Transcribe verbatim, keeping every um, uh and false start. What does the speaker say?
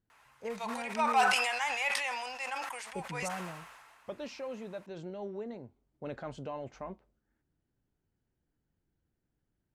இப்போ குறிப்பா பாத்தீங்கன்னா நேற்றைய முன்தினம் குஷ்பு போய் But this shows you that there's no winning when it comes to Donald Trump.